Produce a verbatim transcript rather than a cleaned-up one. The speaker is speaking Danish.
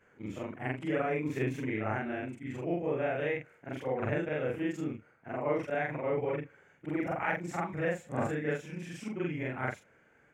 som han giver dig ingen centimeter. Han, han spiser råbrød hver dag, han skovler halvballer i fritiden, han er røvstærk, han er røvhurtig. Du ved, der er ikke den samme plads. Ja. Altså, jeg synes i Superligaen,